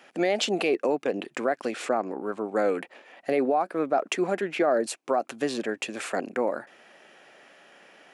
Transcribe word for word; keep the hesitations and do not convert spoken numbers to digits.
The mansion gate opened directly from River Road, and a walk of about two hundred yards brought the visitor to the front door.